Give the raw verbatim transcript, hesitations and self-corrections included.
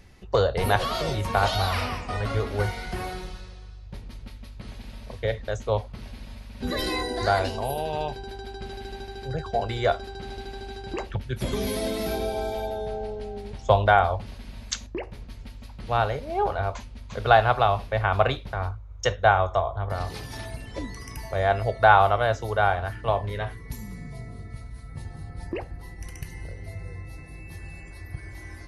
เปิดเองนะต้องรีสตาร์ทมาไม่เยอะอ้วนโอเค let's go ได้อ๋อได้ของดีอ่ะจุบจุบจุบสองดาวว่าแล้วนะครับไม่เป็นไรนะครับเราไปหามาริตาเจ็ดดาวต่อนะครับเราไปอันหกดาวนะไม่ได้สู้ได้นะรอบนี้นะ